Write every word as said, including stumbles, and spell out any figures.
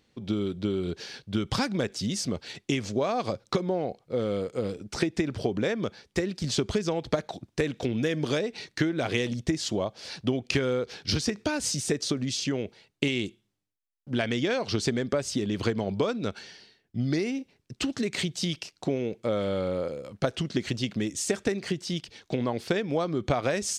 De, de, de pragmatisme et voir comment euh, euh, traiter le problème tel qu'il se présente, pas tel qu'on aimerait que la réalité soit. Donc, euh, je ne sais pas si cette solution est la meilleure, je ne sais même pas si elle est vraiment bonne, mais toutes les critiques qu'on... Euh, pas toutes les critiques, mais certaines critiques qu'on en fait, moi, me paraissent